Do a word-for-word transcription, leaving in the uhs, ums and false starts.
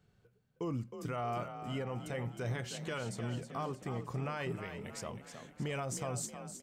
ultra genomtänkte härskaren som allting är conniving liksom. Medans hans